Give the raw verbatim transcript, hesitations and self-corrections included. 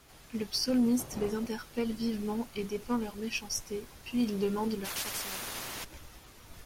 Le psaulmiste les interpelle vivement et dépeint leur méchanceté, puis il demande leur passage.